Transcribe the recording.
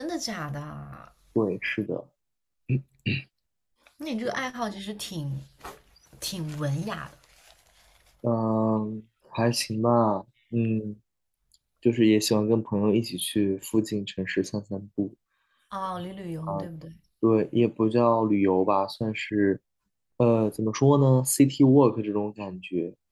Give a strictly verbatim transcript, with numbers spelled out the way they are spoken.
真的假的啊？对，是的。那你这个爱好其实挺挺文雅的。嗯，还行吧。嗯，就是也喜欢跟朋友一起去附近城市散散步。哦，旅旅游，对不对？对，也不叫旅游吧，算是呃，怎么说呢，city walk 这种感觉。